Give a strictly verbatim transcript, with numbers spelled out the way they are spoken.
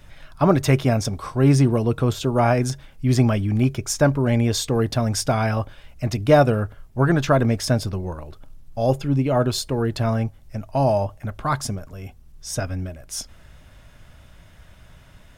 I'm going to take you on some crazy roller coaster rides using my unique extemporaneous storytelling style, and together we're going to try to make sense of the world, all through the art of storytelling, and all in approximately seven minutes.